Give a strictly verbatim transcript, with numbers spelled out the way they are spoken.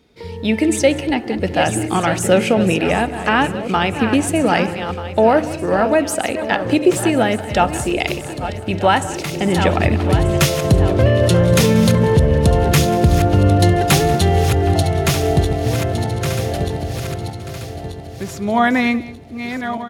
You can stay connected with us on our social media at My P P C Life or through our website at p p c life dot c a. Be blessed and enjoy. This morning, you know,